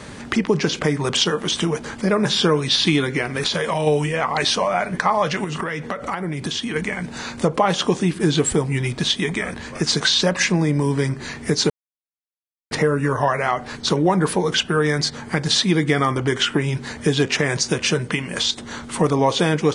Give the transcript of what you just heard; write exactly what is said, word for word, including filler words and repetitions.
People just pay lip service to it. They don't necessarily see it again. They say, oh, yeah, I saw that in college. It was great, but I don't need to see it again. The Bicycle Thief is a film you need to see again. It's exceptionally moving. It's a tear your heart out. It's a wonderful experience, and to see it again on the big screen is a chance that shouldn't be missed. For the Los Angeles